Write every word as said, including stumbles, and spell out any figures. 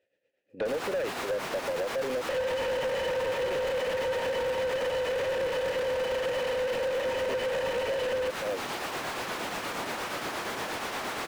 どのくらい座ったかわかりますか？